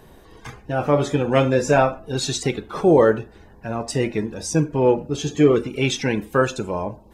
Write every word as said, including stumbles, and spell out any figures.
Now if I was going to run this out, let's just take a chord, and I'll take a simple, let's just do it with the A string first of all.